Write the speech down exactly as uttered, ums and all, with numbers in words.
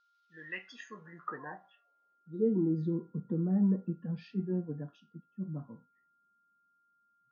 Le Latifoglu Konak, vieille maison ottomane, est un chef-d'œuvre d'architecture baroque.